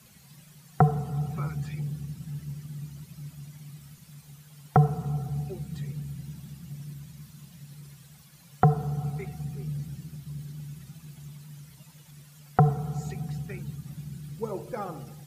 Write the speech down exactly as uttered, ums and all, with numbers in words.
thirteen, fourteen, fifteen, sixteen. Well done.